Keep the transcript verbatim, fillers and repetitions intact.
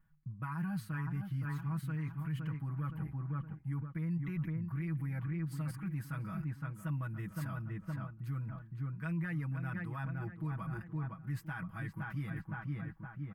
बाह्र सयदेखि छ सय ख्रीष्टपूर्वको पूर्वको यो पेन्टेड ग्रेवेयर संस्कृतिसँग सम्बन्धित छ, जुन जुन गंगा यमुना दोआबको पूर्वमा पूर्व विस्तार भएको थिए।